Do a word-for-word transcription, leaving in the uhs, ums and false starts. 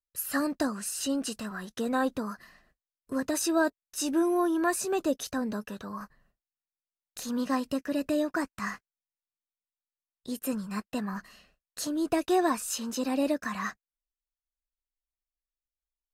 サンタを信じてはいけないと私は自分を戒めてきたんだけど、君がいてくれてよかった。いつになっても君だけは信じられるから。